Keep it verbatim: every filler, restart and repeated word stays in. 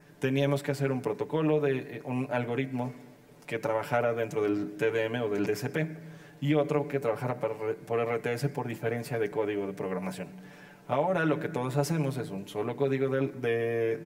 Teníamos que hacer un protocolo, de un algoritmo que trabajara dentro del T D M o del D C P y otro que trabajara por R T S por diferencia de código de programación. Ahora lo que todos hacemos es un solo código de, de,